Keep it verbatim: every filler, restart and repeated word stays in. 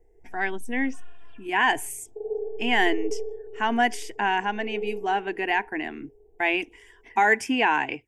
for our listeners? Yes. And how much, uh, how many of you love a good acronym, right? R T I,